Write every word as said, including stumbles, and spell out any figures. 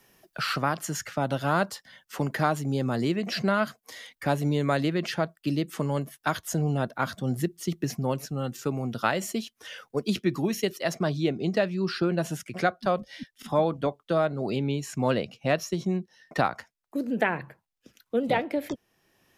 Schwarzes Quadrat von Kasimir Malevich nach. Kasimir Malevich hat gelebt von achtzehnhundertachtundsiebzig bis neunzehnhundertfünfunddreißig. Und ich begrüße jetzt erstmal hier im Interview, schön, dass es geklappt hat, Frau Doktor Noemi Smolek. Herzlichen Tag. Guten Tag und danke ja. für